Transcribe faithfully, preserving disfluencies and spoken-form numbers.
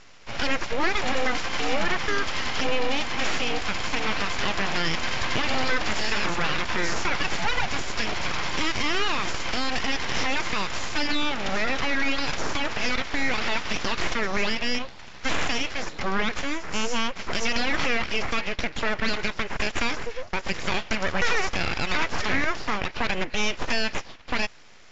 And it's one of the most beautiful and unique scenes that Singer has ever made. We love the cinematography. It's very distinctive. It is. And it has that Singer rotary. It's so beautiful. I have the extra rating. The shape is gorgeous. Mm-hmm. And you know how you said you could program different stitches? That's exactly what we just did. And that's beautiful. We put in the bead stitch.